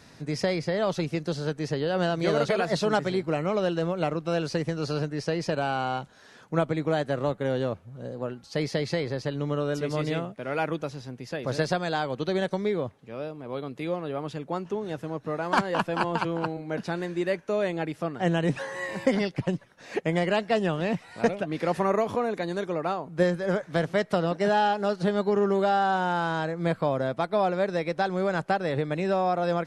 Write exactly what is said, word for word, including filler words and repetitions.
veintiséis, ¿eh? O seiscientos sesenta y seis. Yo ya me da miedo. Eso es una película, ¿no? Lo del demo, la ruta del seiscientos sesenta y seis era una película de terror, creo yo. Eh, bueno, seiscientos sesenta y seis es el número del sí, demonio. Sí, sí, pero es la ruta sesenta y seis. Pues ¿eh? Esa me la hago. ¿Tú te vienes conmigo? Yo me voy contigo, nos llevamos el Quantum y hacemos programa y hacemos un merchan en directo en Arizona. En Arizona. en, el cañón, en el Gran Cañón, ¿eh? Claro, micrófono rojo en el Cañón del Colorado. Desde, perfecto, no queda, no se me ocurre un lugar mejor. Paco Valverde, ¿qué tal? Muy buenas tardes. Bienvenido a Radio Marca.